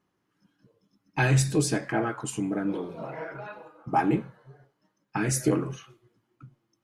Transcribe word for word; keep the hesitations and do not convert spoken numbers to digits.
A esto se acaba acostumbrando uno, ¿vale? A este olor.